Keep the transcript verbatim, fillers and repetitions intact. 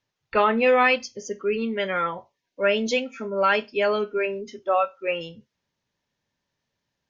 Garnierite is a green mineral, ranging from light yellow-green to dark green.